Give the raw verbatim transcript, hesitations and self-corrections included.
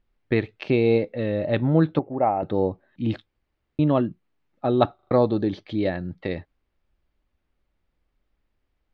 perché eh, è molto curato il, fino al- all'approdo del cliente.